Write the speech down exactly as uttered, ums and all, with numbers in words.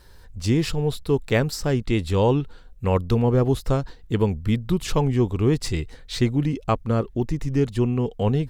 যে সমস্ত ক্যাম্পসাইটে জল, নর্দমা ব্যবস্থা এবং বিদ্যুৎ সংযোগ রয়েছে, সেগুলি আপনার অতিথিদের জন্য অনেক